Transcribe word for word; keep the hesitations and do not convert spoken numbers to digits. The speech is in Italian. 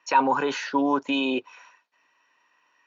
siamo cresciuti